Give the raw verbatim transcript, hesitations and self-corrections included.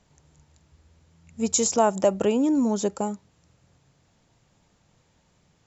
вячеслав добрынин музыка